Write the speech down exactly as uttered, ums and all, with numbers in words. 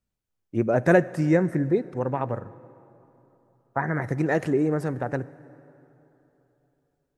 يبقى ثلاث ايام في البيت واربعه بره. فاحنا محتاجين اكل ايه مثلا بتاع ثلاث.